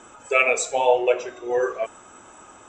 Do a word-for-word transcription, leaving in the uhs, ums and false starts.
done a small lecture tour.